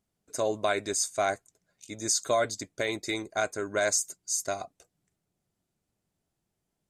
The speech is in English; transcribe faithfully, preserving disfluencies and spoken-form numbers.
Unsettled by this fact, he discards the painting at a rest stop.